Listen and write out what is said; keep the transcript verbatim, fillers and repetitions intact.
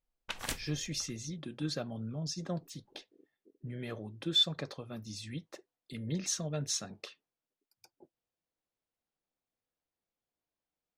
Je suis saisi de deux amendements identiques, numéros deux cent quatre-vingt-dix-huit et mille cent vingt-cinq.